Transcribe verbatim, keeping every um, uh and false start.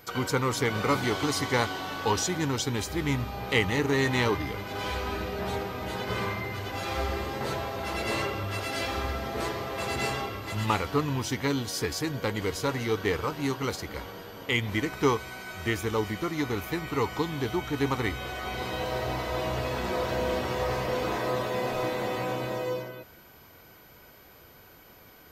Escúchanos en Radio Clásica o síguenos en streaming en R N Audio. Maratón musical sesenta aniversario de Radio Clásica. En directo desde el auditorio del Centro Conde Duque de Madrid.